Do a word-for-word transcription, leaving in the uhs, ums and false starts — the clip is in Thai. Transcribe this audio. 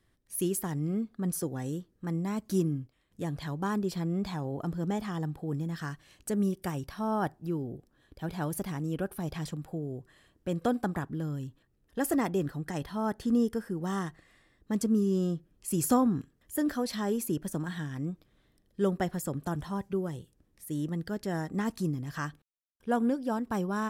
สีสันมันสวยมันน่ากินอย่างแถวบ้านดิฉันแถวอำเภอแม่ทาลำพูนเนี่ยนะคะจะมีไก่ทอดอยู่แถวแถวสถานีรถไฟทาชมพูเป็นต้นตำรับเลยลักษณะเด่นของไก่ทอดที่นี่ก็คือว่ามันจะมีสีส้มซึ่งเขาใช้สีผสมอาหารลงไปผสมตอนทอดด้วยสีมันก็จะน่ากินนะคะลองนึกย้อนไปว่า